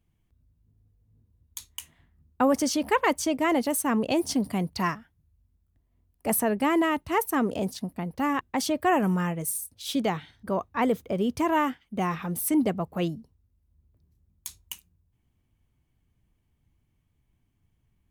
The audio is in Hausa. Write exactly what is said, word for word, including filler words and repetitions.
A wace shekara ce Ghana ta samu 'yancin kanta? Ƙasar Ghana ta samu 'yancin kanta a shekarar Maris shida ga alif ɗari tara da hamsin da bakwai.